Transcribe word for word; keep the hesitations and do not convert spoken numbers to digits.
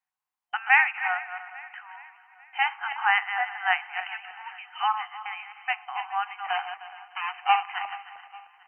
America, too, has acquired satellites that can move in orbit and inspect or monitor Earth's objects.